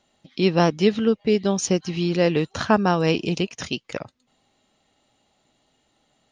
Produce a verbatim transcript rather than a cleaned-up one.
Il va développer dans cette ville le tramway électrique.